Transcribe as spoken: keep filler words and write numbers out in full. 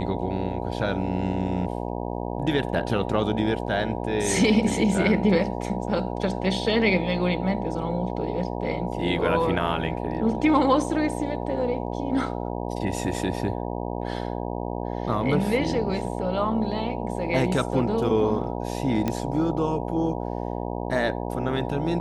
comunque, cioè, mh, divertente, cioè l'ho trovato divertente. Sì, sì, sì, è divertente. Certe scene che mi vengono in mente sono molto divertenti. Sì, quella tipo finale, incredibile. L'ultimo mostro che si mette l'orecchino. Sì, sì, sì, sì. No, e invece film. Questo Long Legs che è hai che visto appunto dopo? Sì, vedi subito dopo, è fondamentalmente